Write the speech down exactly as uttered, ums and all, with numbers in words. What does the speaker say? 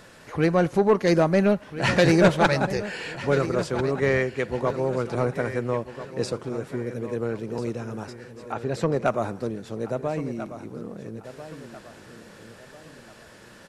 El fútbol que ha ido a menos peligrosamente. Bueno, pero seguro que, que poco a poco con el trabajo que están haciendo esos clubes de fútbol que también tenemos en el Rincón irán a más. Al final son etapas, Antonio, son etapas y, y bueno, en,